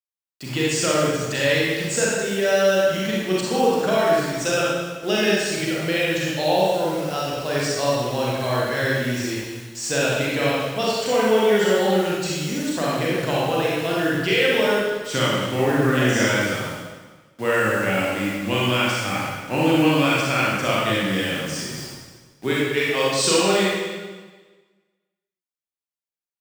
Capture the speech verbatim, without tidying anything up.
To get started with the day, you can set the, uh, you can, what's cool with the card is you can set up limits, you can manage it all from uh, the place of the one card, very easy setup. You go, plus twenty-one years or older to use from, give a call, one eight hundred gambler. Sean, before we bring you guys on, where uh, we, one last time, only one last time to talk N B A analyses. We, it, oh, so many,